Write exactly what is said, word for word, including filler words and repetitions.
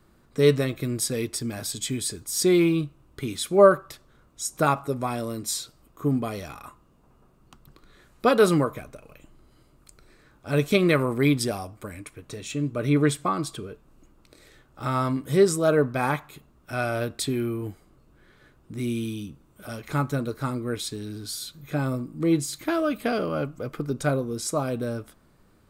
They then can say to Massachusetts, see, peace worked, stop the violence, kumbaya. But it doesn't work out that way. Uh, the king never reads the olive branch petition, but he responds to it. Um, his letter back uh, to the uh, Continental Congress is kind of reads kind of like how I, I put the title of the slide of